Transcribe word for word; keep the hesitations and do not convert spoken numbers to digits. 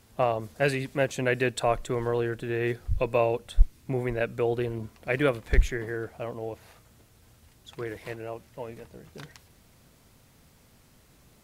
Um, as he mentioned, I did talk to him earlier today about moving that building. I do have a picture here. I don't know if there's a way to hand it out. Oh, you got that right there.